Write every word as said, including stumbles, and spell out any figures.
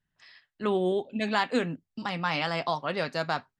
รู้ นึกร้านอื่นใหม่ ๆ อะไรออก แล้วเดี๋ยวจะแบบ